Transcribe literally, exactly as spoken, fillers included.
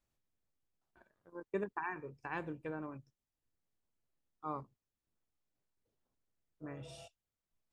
كده تعادل تعادل كده انا وانت. اه. ماشي.